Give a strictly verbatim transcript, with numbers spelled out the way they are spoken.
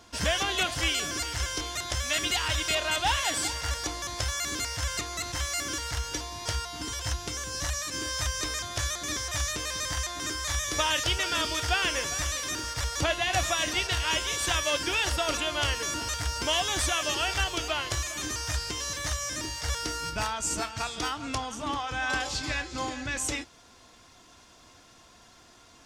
پیمان لطفی نمیده علی به روش. فردین محمود بن پدر فردین علی شوا دو هزار جمن مال شوا های محمود بن. دست قلم نازارش یه نومسی